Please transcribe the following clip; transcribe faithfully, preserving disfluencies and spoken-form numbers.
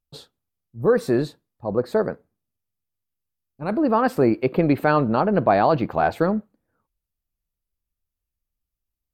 versus public servant. And I believe, honestly, it can be found not in a biology classroom